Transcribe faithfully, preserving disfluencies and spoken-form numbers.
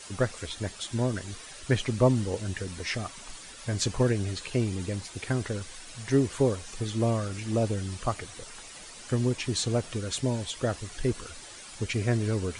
For breakfast next morning, Mister Bumble entered the shop, and supporting his cane against the counter, drew forth his large leathern pocket-book, from which he selected a small scrap of paper, which he handed over to